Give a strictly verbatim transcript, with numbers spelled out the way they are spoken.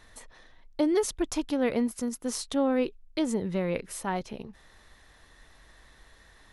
In this particular instance, the story isn't very exciting.